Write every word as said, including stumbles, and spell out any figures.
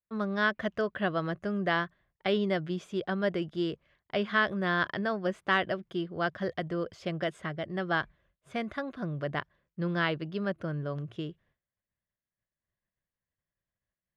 ꯃꯉꯥ ꯈꯠꯇꯣꯛꯈ꯭ꯔꯕ ꯃꯇꯨꯡꯗ ꯑꯩꯅ ꯚꯤ ꯁꯤ ꯑꯃꯗꯒꯤ ꯑꯩꯍꯥꯛꯅ ꯑꯅꯧꯕ ꯁ꯭ꯇꯥꯔꯠ-ꯑꯞꯀꯤ ꯋꯥꯈꯜ ꯑꯗꯨ ꯁꯦꯝꯒꯠ ꯁꯥꯒꯠꯅꯕ ꯁꯦꯟꯊꯪ ꯐꯪꯕꯗ ꯅꯨꯡꯉꯥꯏꯕꯒꯤ ꯃꯇꯣꯟ ꯂꯣꯝꯈꯤ ꯫